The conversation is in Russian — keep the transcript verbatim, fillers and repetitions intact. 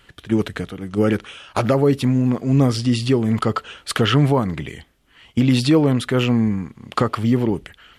патриоты, которые говорят, а давайте мы у нас здесь сделаем, как, скажем, в Англии, или сделаем, скажем, как в Европе.